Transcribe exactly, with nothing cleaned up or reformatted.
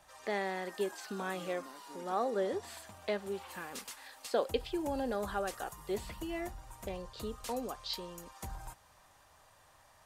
that gets my hair flawless every time. So if you want to know how I got this hair, then keep on watching.